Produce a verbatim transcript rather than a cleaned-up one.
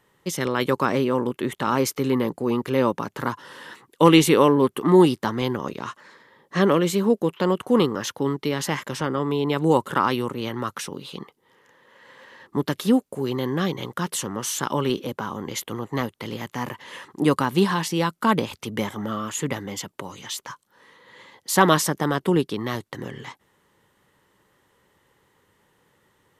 Naisella, joka ei ollut yhtä aistillinen kuin Kleopatra, olisi ollut muita menoja. Hän olisi hukuttanut kuningaskuntia sähkösanomiin ja vuokra-ajurien maksuihin. Mutta kiukkuinen nainen katsomossa oli epäonnistunut näyttelijätär, joka vihasi ja kadehti Bermaa sydämensä pohjasta. Samassa tämä tulikin näyttämölle.